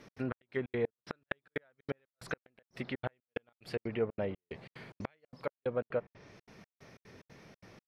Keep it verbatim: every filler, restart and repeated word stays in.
भाई के लिए रोशन भाई के अभी मेरे पास कमेंट आई थी कि भाई मेरे नाम से वीडियो बनाइए। भाई आपका वीडियो बनकर